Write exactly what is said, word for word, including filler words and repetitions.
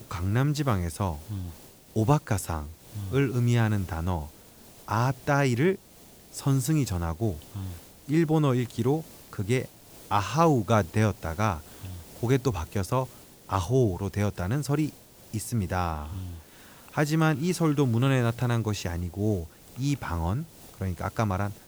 강남 지방에서 음. 오바카상을 음. 의미하는 단어 아따이를 선승이 전하고 음. 일본어 읽기로 그게 아하우가 되었다가 음. 그게 또 바뀌어서 아호로 되었다는 설이 있습니다. 음. 하지만 이 설도 문헌에 나타난 것이 아니고 이 방언, 그러니까 아까 말한